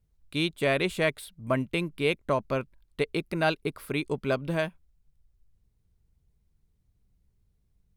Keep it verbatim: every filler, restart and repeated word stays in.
ਕੀ CherishX bunting cake topper 'ਤੇ ਇੱਕ ਨਾਲ ਇੱਕ ਫ੍ਰੀ ਉਪਲਬਧ ਹੈ?